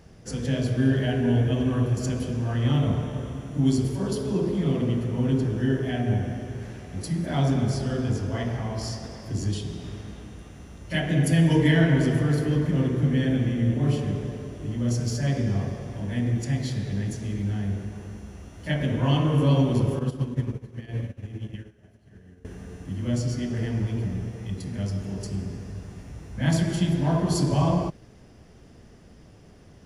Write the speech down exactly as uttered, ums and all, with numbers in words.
such as Rear Admiral Eleanor Concepcion Mariano, who was the first Filipino to be promoted to Rear Admiral in two thousand and served as a White House physician. Captain Tim Bulgarin was the first Filipino to command a Navy warship, the U S S Saginaw, a landing tank ship in nineteen eighty-nine. Captain Ron Novello was the first Filipino to command a Navy aircraft carrier, the U S S Abraham Lincoln, in two thousand fourteen. Master Chief Marco Sabal